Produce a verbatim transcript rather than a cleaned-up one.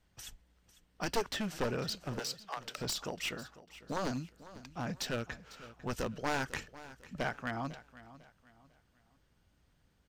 I took two photos of this octopus sculpture. One I took with a black background,